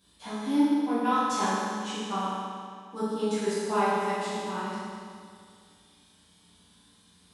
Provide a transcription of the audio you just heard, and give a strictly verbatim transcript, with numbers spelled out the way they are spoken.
"Tell him or not tell him?" she thought, looking into his quiet, affectionate eyes.